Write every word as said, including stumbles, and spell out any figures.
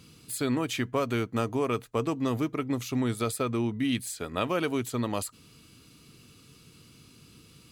Цы ночи падают на город, подобно выпрыгнувшему из засады убийце, наваливаются на Москву.